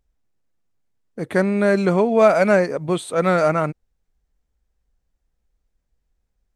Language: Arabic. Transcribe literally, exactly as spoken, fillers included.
كان اللي هو انا بص انا انا